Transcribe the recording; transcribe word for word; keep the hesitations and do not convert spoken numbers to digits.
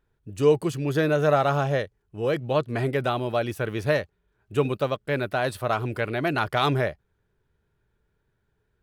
جو کچھ مجھے نظر آ رہا ہے وہ ایک بہت مہنگے داموں والی سروس ہے جو متوقع نتائج فراہم کرنے میں ناکام ہے۔